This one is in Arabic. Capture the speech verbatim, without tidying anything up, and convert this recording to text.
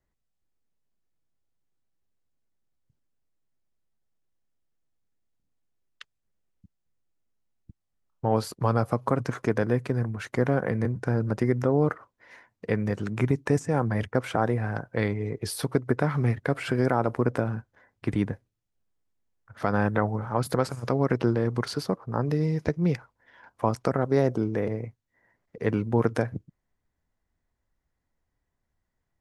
ما هو س- ما انا فكرت في كده، لكن المشكلة ان انت لما تيجي تدور ان الجيل التاسع ما يركبش عليها إيه، السوكت بتاعها ما يركبش غير على بوردة جديدة. فانا لو عاوزت مثلا اطور البروسيسور، انا عندي تجميع، فهضطر ابيع ال- البوردة.